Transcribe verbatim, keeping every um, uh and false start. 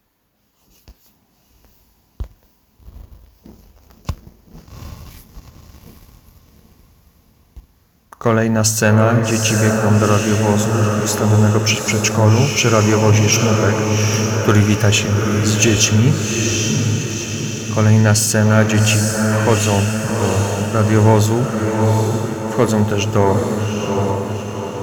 Kolejna scena. Dzieci biegną do radiowozu ustawionego przy przedszkolu. Przy radiowozie Sznurek, który wita się z dziećmi. Kolejna scena. Dzieci wchodzą do radiowozu. Wchodzą też do